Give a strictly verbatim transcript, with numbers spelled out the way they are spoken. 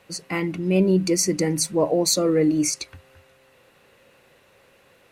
And many dissidents were also released.